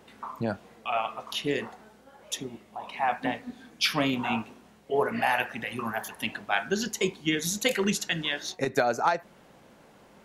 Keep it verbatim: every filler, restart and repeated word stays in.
yeah. uh, a kid to like have that training automatically that you don't have to think about it? Does it take years? Does it take at least ten years? It does. I.